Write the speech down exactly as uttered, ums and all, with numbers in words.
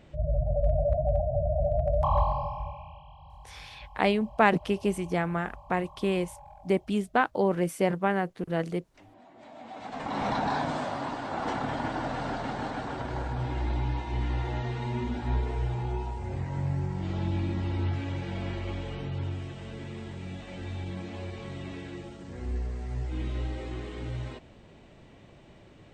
Hay un parque que se llama Parque es- de Pisba o Reserva Natural de...